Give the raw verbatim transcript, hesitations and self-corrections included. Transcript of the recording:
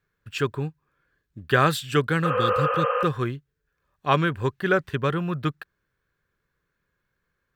ଯୋଗୁଁ ଗ୍ୟାସ୍ ଯୋଗାଣ ବାଧାପ୍ରାପ୍ତ ହୋଇ ଆମେ ଭୋକିଲା ଥିବାରୁ ମୁଁ ଦୁଃଖ